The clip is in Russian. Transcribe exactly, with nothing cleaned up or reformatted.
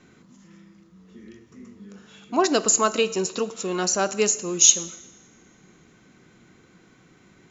Можно посмотреть инструкцию на соответствующем?